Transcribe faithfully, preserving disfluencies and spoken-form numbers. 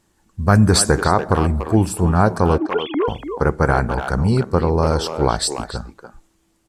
Van destacar per l'impuls donat a l'educació, preparant el camí per a l'escolàstica.